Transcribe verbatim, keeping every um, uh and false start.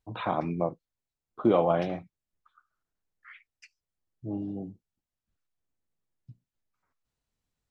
ต้องถามแบบเผื่อไว้ไงอืม